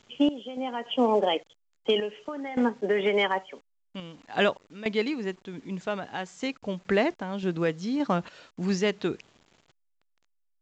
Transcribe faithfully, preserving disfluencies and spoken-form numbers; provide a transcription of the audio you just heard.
écrit génération en grec. C'est le phonème de génération. Alors Magali, vous êtes une femme assez complète, hein, je dois dire. Vous êtes